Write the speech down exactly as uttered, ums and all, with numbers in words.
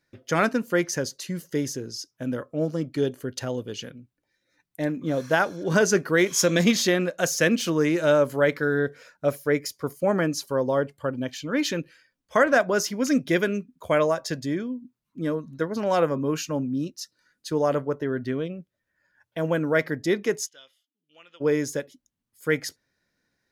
Jonathan Frakes has two faces and they're only good for television. And, you know, that was a great summation, essentially, of Riker, of Frakes' performance for a large part of Next Generation. Part of that was he wasn't given quite a lot to do. You know, there wasn't a lot of emotional meat to a lot of what they were doing. And when Riker did get stuff, one of the ways that Frakes